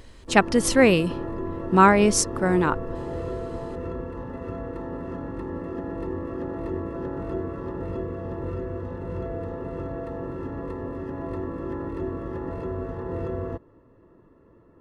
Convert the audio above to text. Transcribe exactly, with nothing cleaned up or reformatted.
Chapter three. Marius Grown Up.